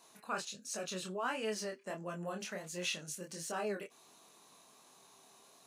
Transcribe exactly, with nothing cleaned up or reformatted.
Questions such as, why is it that when one transitions, the desired